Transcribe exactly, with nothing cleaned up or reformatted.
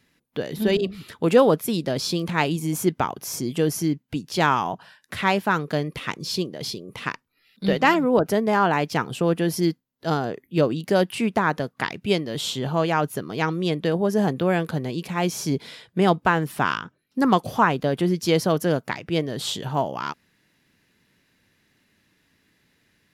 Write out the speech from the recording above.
对，所以我觉得我自己的心态一直是保持就是比较开放跟弹性的心态。对，但是如果真的要来讲说就是呃，有一个巨大的改变的时候要怎么样面对，或是很多人可能一开始没有办法那么快的就是接受这个改变的时候啊，